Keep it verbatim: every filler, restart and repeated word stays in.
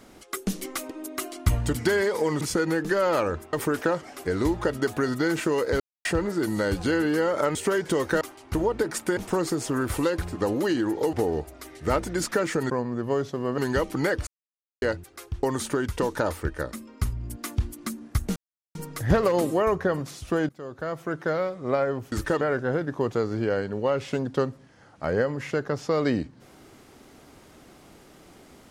Today on Senegal, Africa, a look at the presidential elections in Nigeria and Straight Talker. To what extent process reflect the will of all? That discussion from the Voice of Coming up next here on Straight Talk Africa. Hello, welcome to Straight Talk Africa, live from America headquarters here in Washington. I am Sheikh Salih.